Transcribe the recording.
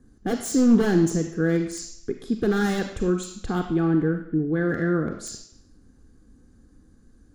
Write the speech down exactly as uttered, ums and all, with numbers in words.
"That's soon done," said Griggs, "but keep an eye up towards the top yonder, and 'ware arrows."